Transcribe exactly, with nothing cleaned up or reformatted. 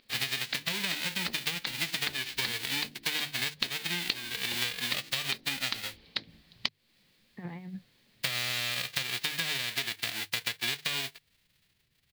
فبتتطور على قد ما تقدري تلبسي بدري شوية، لأن طبعا حجزتي بدري الأسعار بتكون أغلى. تمام. فالأوتيل ده هيعجبك يعني كتكلفة